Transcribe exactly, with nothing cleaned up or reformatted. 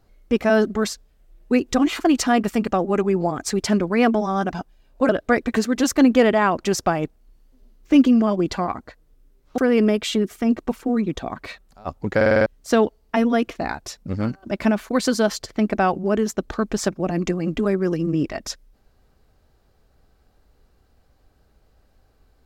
because we're, we don't have any time to think about what do we want. So we tend to ramble on about what, right? Because we're just going to get it out just by thinking while we talk. It really makes you think before you talk. Oh, okay. So I like that. Mm-hmm. It kind of forces us to think about what is the purpose of what I'm doing? Do I really need it?